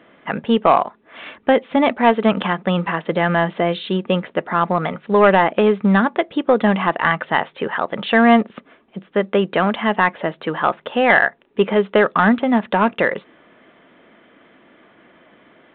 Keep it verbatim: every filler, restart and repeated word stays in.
some people. But Senate President Kathleen Passidomo says she thinks the problem in Florida is not that people don't have access to health insurance, it's that they don't have access to health care because there aren't enough doctors.